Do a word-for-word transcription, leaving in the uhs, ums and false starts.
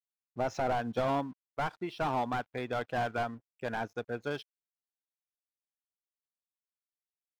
و سرانجام وقتی شهامت پیدا کردم که نزد پزشک